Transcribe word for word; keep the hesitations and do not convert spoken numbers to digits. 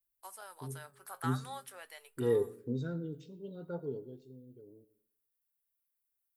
맞아요, 분, 맞아요. 그 다 분, 나누어줘야 예, 되니까. 분산이 충분하다고 여겨지는 경우